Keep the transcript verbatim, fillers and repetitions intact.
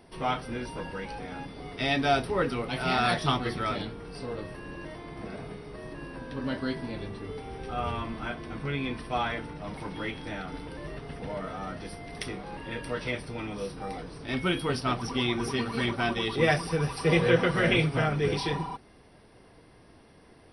Box news for breakdown. And uh, towards or I can't uh, Compass Run. Sort of. What am I breaking it into? Um, I, I'm putting in five um, for breakdown, for uh, just to, for a chance to win one of those colors. And put it towards Compass Game, the Saber Frame Foundation. Yes, to the Saber Frame Foundation.